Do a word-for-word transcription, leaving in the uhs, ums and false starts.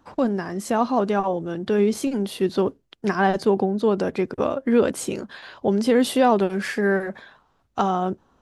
困难，消耗掉我们对于兴趣做拿来做工作的这个热情。我们其实需要的是，呃，